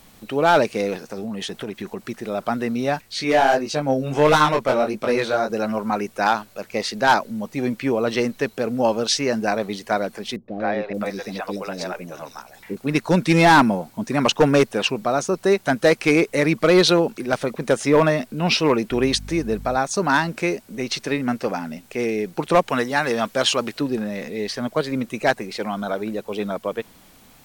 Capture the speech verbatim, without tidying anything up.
culturale, che è stato uno dei settori più colpiti dalla pandemia, sia diciamo un volano per la ripresa della normalità, perché si dà un motivo in più alla gente per muoversi e andare a visitare altre città e riprendere diciamo, quella che è la vita normale. E quindi continuiamo, continuiamo a scommettere sul Palazzo Te, tant'è che è ripreso la frequentazione non solo dei turisti del palazzo ma anche dei cittadini mantovani, che purtroppo negli anni avevano perso l'abitudine e si erano quasi dimenticati che c'era una meraviglia così nella propria